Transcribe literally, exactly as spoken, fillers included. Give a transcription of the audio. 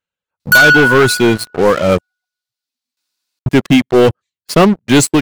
Bible verses or uh, to people. Some just look